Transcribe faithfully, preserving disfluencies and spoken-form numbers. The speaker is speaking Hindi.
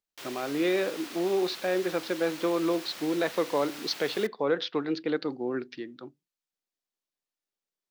कमाल ये वो उस टाइम पे सबसे बेस्ट जो लोग स्कूल लाइफ और कॉल स्पेशली कॉलेज स्टूडेंट्स के लिए तो गोल्ड थी एकदम।